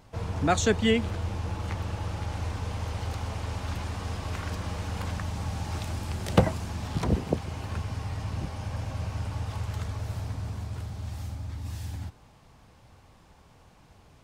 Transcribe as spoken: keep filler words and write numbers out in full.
Marchepied.